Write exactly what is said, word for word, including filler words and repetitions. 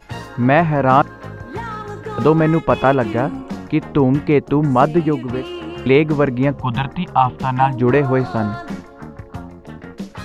ਮੈਂ ਹੈਰਾਨ ਜਦੋਂ ਮੈਨੂੰ ਪਤਾ ਲੱਗਾ ਕਿ ਧੂਮਕੇਤੂ ਮੱਧ ਯੁੱਗ ਵਿੱਚ ਪਲੇਗ ਵਰਗੀਆਂ ਕੁਦਰਤੀ ਆਫ਼ਤਾਂ ਨਾਲ ਜੁੜੇ ਹੋਏ ਸਨ।